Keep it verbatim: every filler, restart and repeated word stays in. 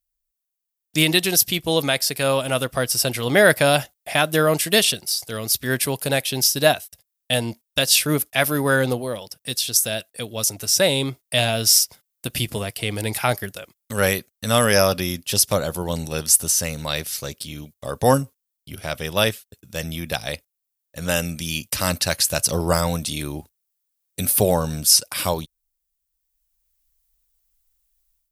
The indigenous people of Mexico and other parts of Central America had their own traditions, their own spiritual connections to death. And that's true of everywhere in the world. It's just that it wasn't the same as the people that came in and conquered them. Right. In all reality, just about everyone lives the same life. Like, you are born, you have a life, then you die. And then the context that's around you informs how